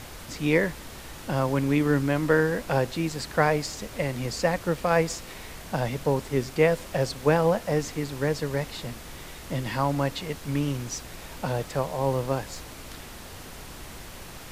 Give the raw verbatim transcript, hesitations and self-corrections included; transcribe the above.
this year, uh, when we remember uh, Jesus Christ and his sacrifice, uh, both his death as well as his resurrection, and how much it means uh, to all of us.